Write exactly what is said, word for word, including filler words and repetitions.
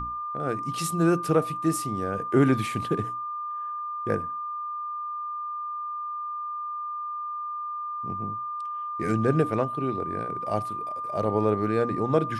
Ha, ikisinde de trafiktesin ya. Öyle düşün. Yani. Hı hı. Ya önlerine falan kırıyorlar ya. Artık arabalar böyle yani onlar